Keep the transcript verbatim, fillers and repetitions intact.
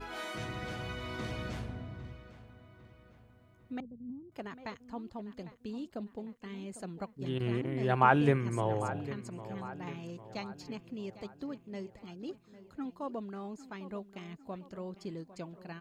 يا معلم